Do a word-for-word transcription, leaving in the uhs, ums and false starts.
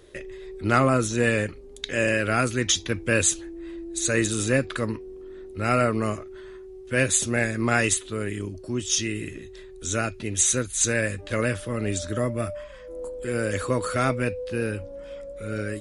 nalaze e, različite pesme, sa izuzetkom naravno pesme Majstori u kući, zatim Srce, Telefon iz groba, e, Hohabet, e,